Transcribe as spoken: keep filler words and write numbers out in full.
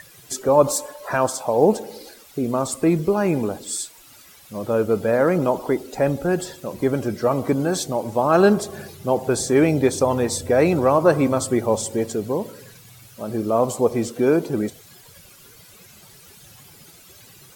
God's household, he must be blameless, not overbearing, not quick-tempered, not given to drunkenness, not violent, not pursuing dishonest gain. Rather, he must be hospitable, one who loves what is good, who is